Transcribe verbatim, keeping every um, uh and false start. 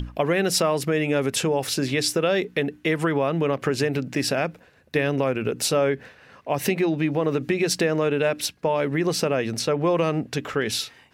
I ran a sales meeting over two offices yesterday, and everyone, when I presented this app, downloaded it. So I think it will be one of the biggest downloaded apps by real estate agents. So well done to Chris.